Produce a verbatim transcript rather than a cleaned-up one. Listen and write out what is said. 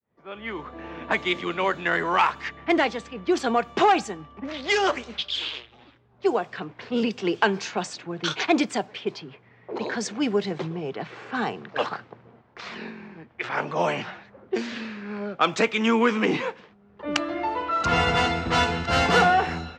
On you, I gave you an ordinary rock. And I just gave you some more poison. You are completely untrustworthy, and it's a pity, because we would have made a fine couple. If I'm going, I'm taking you with me.